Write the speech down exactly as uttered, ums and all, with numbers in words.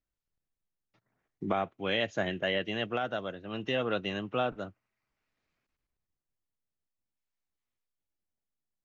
Va, pues, esa gente allá tiene plata, parece mentira, pero tienen plata.